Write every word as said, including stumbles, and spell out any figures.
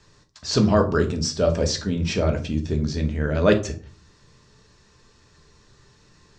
some heartbreaking stuff. I screenshot a few things in here. I like to